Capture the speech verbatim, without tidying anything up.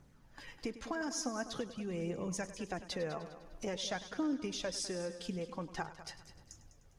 Des points sont attribués aux activateurs et à chacun des chasseurs qui les contactent.